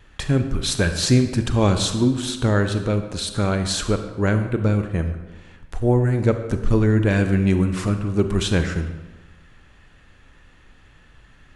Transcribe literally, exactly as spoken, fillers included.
Tempests that seemed to toss loose stars about the sky swept round about him, pouring up the pillared avenue in front of the procession.